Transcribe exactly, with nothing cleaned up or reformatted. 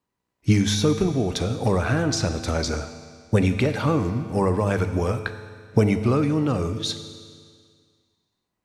Use soap and water or a hand sanitizer when you get home or arrive at work, when you blow your nose,